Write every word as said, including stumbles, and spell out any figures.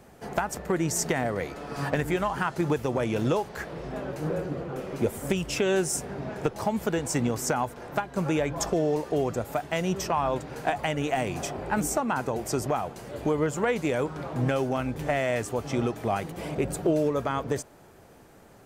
That's pretty scary. And if you're not happy with the way you look, your features, the confidence in yourself, that can be a tall order for any child at any age, and some adults as well. Whereas radio, no one cares what you look like. It's all about this.